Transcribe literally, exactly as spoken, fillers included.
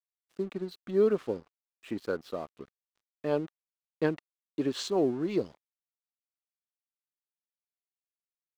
"I think it is beautiful," she said softly. And, and it is so real.